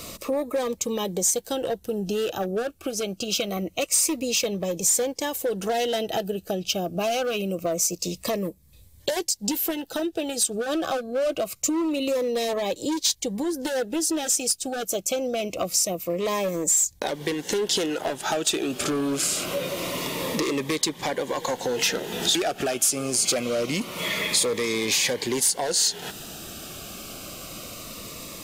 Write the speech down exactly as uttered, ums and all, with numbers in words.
program to mark the second Open Day award presentation and exhibition by the Center for Dryland Agriculture, Bayero University, Kano. Eight different companies won an award of two million naira each to boost their businesses towards attainment of self-reliance. I've been thinking of how to improve the innovative part of aquaculture. We applied since January, so they shortlisted us.